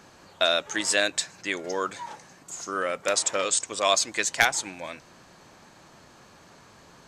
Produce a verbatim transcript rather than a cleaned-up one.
uh, present the award for uh, Best Host was awesome because Cassim won.